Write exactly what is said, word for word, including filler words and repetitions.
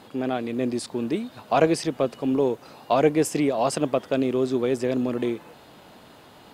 నిర్ణయం తీసుకుంది. ఆరోగ్యశ్రీ పథకంలో ఆరోగ్యశ్రీ ఆసన పథకాన్ని ఈరోజు వైఎస్ జగన్మోహన్ రెడ్డి